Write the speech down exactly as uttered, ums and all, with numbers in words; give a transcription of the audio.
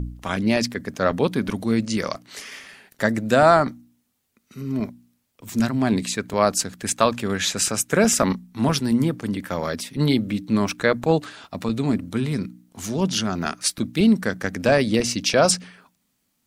понять, как это работает, другое дело. Когда ну, в нормальных ситуациях ты сталкиваешься со стрессом, можно не паниковать, не бить ножкой о пол, а подумать, блин, вот же она, ступенька, когда я сейчас